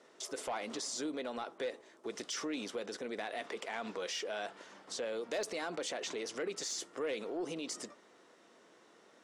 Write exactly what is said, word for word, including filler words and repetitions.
the fight and just zoom in on that bit with the trees where there's going to be that epic ambush. Uh, so there's the ambush actually. It's ready to spring. All he needs to